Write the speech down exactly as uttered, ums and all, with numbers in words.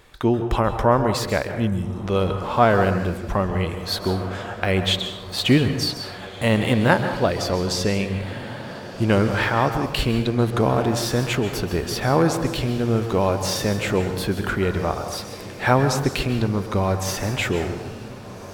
school, primary scale, in the higher end of primary school aged students. And in that place I was seeing, you know, how the kingdom of God is central to this. How is the kingdom of God central to the creative arts? How is the kingdom of God central